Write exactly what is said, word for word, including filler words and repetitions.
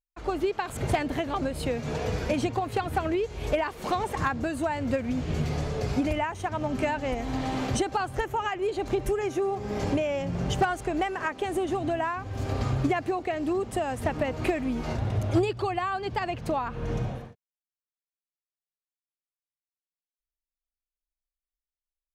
Sarkozy parce que c'est un très grand monsieur et j'ai confiance en lui et la France a besoin de lui. Il est là, cher à mon cœur et je pense très fort à lui, je prie tous les jours, mais je pense que même à quinze jours de là, il n'y a plus aucun doute, ça peut être que lui. Nicolas, on est avec toi.